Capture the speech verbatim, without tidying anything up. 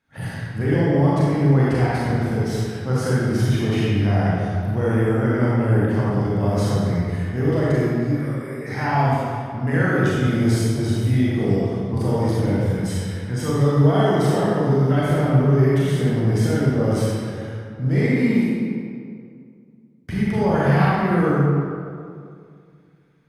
They don't want to give away tax benefits. Let's say the situation you had where you're an unmarried couple that buys something. They would like to you know, have marriage be this, this vehicle with all these benefits. And so the wireless article that I found really interesting when they said it was, maybe people are happier